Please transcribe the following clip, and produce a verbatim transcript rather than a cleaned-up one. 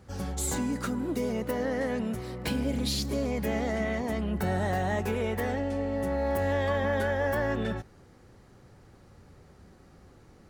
Suykundedeң, периштеdeň, пәгедең.